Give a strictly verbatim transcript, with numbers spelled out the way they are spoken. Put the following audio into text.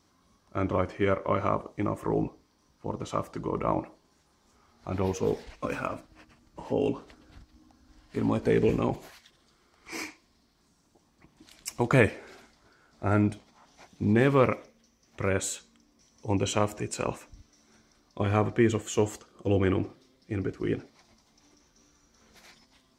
And right here I have enough room for the shaft to go down. And also I have a hole in my table now. Okay, and never press on the shaft itself. I have a piece of soft aluminum in between.